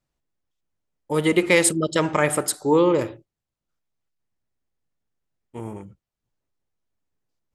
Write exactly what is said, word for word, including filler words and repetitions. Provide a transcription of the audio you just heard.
Oh, jadi kayak semacam private school ya? Hmm.